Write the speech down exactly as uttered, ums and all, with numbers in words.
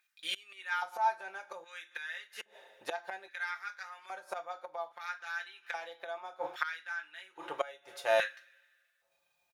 ई निराशाजनक होइत अछि जखन ग्राहक हमर सभक वफादारी कार्यक्रमक फायदा नहि उठबैत छथि।